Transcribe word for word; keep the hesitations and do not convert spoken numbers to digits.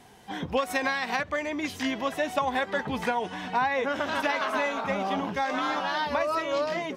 Você não é rapper nem M C, você é só um rapper cuzão. Aí, Zé que você entende no caminho, mas você entende